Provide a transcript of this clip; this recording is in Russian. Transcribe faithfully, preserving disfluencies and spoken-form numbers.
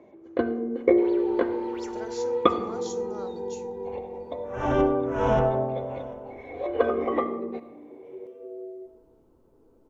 Страшилки Машу на ночь.